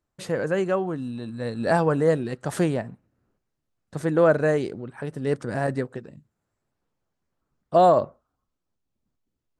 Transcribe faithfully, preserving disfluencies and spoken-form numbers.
مش هيبقى زي جو ال- ال- القهوه اللي هي الكافيه يعني. الكافيه اللي هو الرايق والحاجات اللي هي بتبقى هاديه وكده يعني. اه